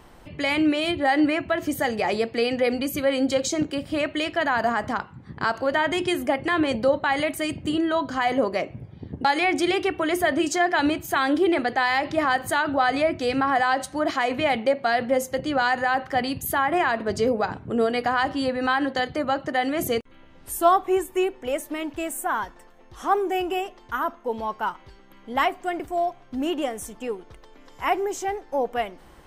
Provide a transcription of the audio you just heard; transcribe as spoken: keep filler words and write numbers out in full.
Plane में runway पर फिसल गया। यह प्लेन रेमडेसिविर इंजेक्शन के खेप लेकर आ रहा था। आपको बता दें कि इस घटना में दो पायलट सहित तीन लोग घायल हो गए। ग्वालियर जिले के पुलिस अधीक्षक अमित सांघी ने बताया कि हादसा ग्वालियर के महाराजपुर हाईवे अड्डे पर बृहस्पतिवार रात करीब साढ़े आठ बजे हुआ। उन्होंने कहा कि ये विमान उतरते वक्त रनवे से सौ फीसदी प्लेसमेंट के साथ हम देंगे आपको मौका। लाइव चौबीस मीडिया इंस्टीट्यूट, एडमिशन ओपन।